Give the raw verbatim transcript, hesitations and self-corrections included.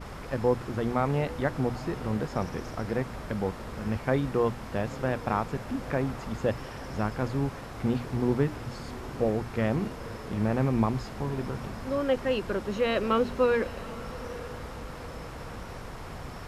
Abbott, zajímá mě, jak moc si Ron DeSantis a Greg Abbott nechají do té své práce týkající se zákazu knih mluvit spolkem jménem Moms for Liberty. No nechají, protože Moms for